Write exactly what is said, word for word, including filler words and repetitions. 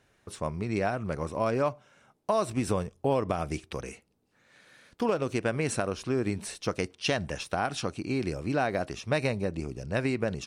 nyolcvan milliárd, meg az alja, az bizony Orbán Viktoré. Tulajdonképpen Mészáros Lőrinc csak egy csendes társ, aki éli a világát, és megengedi, hogy a nevében és